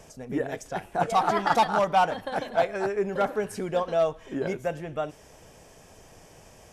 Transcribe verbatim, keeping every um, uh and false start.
Maybe yeah. next time. I'll talk, to you, talk more about it. Right? In reference, who don't know, yes. meet Benjamin Button.